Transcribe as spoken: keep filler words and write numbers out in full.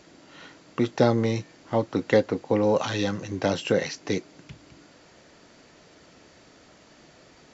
please tell me how to get to Kolam Ayer Industrial Estate